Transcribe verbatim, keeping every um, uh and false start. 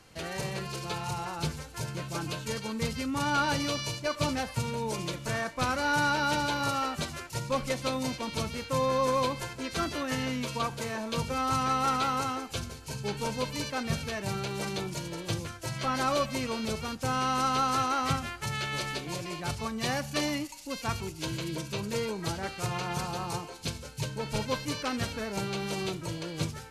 E quando chega o mês de maio, eu começo a me preparar, porque sou um compositor e canto em qualquer lugar. O povo fica me esperando para ouvir o meu cantar, porque eles já conhecem o sacudir do meu maracá. O povo fica me esperando